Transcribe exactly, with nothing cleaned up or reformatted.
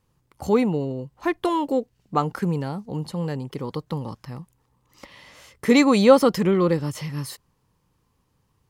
거의 뭐 활동곡만큼이나 엄청난 인기를 얻었던 것 같아요. 그리고 이어서 들을 노래가 제가 수...